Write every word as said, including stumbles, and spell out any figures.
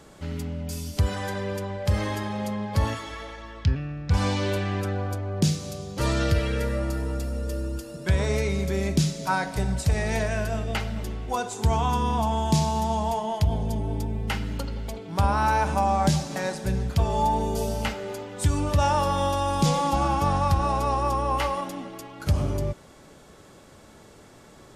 Baby, I can tell what's wrong. My heart has been cold too long. Come.